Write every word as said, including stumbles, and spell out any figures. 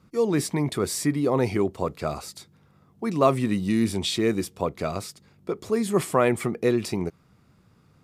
You're listening to a City on a Hill podcast. We'd love you to use and share this podcast, but please refrain from editing the